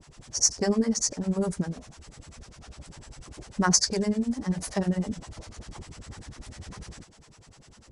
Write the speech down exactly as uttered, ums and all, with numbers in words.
stillness and movement, masculine and feminine.